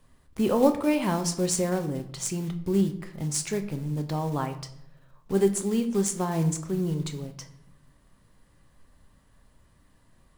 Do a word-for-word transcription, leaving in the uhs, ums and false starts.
The old gray house where Sarah lived seemed bleak and stricken in the dull light, with its leafless vines clinging to it.